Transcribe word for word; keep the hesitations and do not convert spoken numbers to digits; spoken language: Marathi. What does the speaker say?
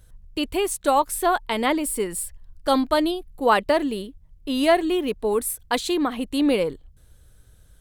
तिथे स्टॉकचं analysis, company quarterly, yearly reports अशी माहिती मिळेल.